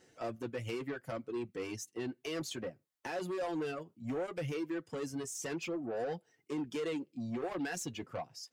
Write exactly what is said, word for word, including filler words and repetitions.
of the behavior company based in Amsterdam. As we all know, your behavior plays an essential role in getting your message across.